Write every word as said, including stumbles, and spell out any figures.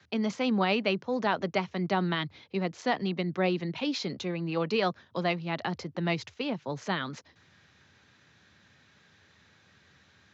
In the same way, they pulled out the deaf and dumb man, who had certainly been brave and patient during the ordeal, although he had uttered the most fearful sounds.